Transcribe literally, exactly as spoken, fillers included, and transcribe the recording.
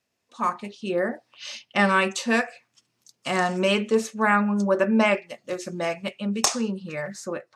pocket here, and I took and made this round one with a magnet. There's a magnet in between here, so it